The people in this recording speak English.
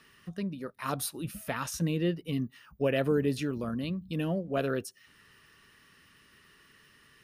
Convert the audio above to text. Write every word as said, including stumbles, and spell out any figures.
something that you're absolutely fascinated in whatever it is you're learning, you know, whether it's